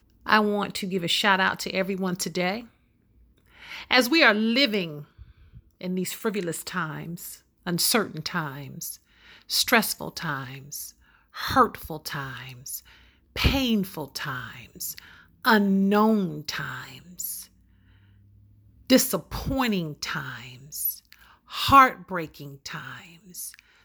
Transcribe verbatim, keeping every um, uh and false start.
I want to give a shout out to everyone today. As we are living in these frivolous times, uncertain times, stressful times, hurtful times, painful times, unknown times, disappointing times, heartbreaking times,